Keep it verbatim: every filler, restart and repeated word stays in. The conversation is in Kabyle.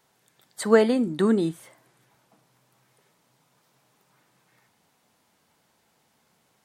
Ttwalin ddunit.